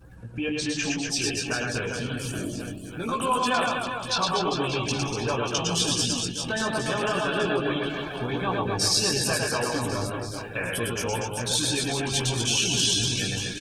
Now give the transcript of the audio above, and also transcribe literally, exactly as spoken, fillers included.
编织出简单的衣服。能够做到这样，差不多我们已经回到了中世纪。但要怎么样让人类文明回到我们现在的高度呢？作者说，在世界末日之后的数十年。